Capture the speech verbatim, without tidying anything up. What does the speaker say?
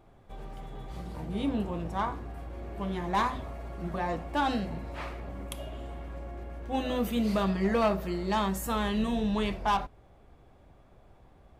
Oui, mon bon ça. Qu'on y a là, on va attendre. Pour nous venir bam love là sans nous moins pas